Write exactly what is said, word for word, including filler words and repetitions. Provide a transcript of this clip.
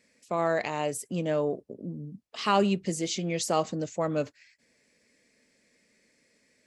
far as, you know, how you position yourself in the form of